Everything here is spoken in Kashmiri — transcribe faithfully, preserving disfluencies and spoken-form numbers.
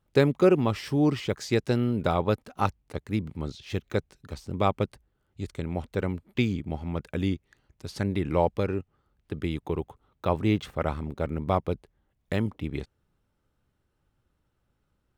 تٔمۍ کٔر مشہوٗر شخصیتن دعوت اتھ تقریبہِ منٛز شرکت گژھنہٕ باپتھ یِتھ کٔنۍ محترم ٹی محمد علی تہٕ سنڈی لاپر تہٕ بیٚیہِ کوٚرُکھ کوریج فراہم کرنہٕ باپتھ ایم ٹی وی یس۔